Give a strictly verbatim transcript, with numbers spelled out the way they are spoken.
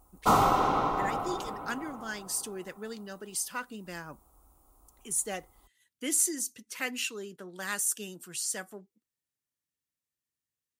And I think an underlying story that really nobody's talking about is that this is potentially the last game for several